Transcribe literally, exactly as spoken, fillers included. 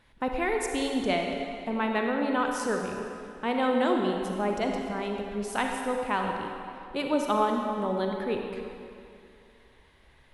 My parents being dead, and my memory not serving, I know no means of identifying the precise locality. It was on Nolan Creek.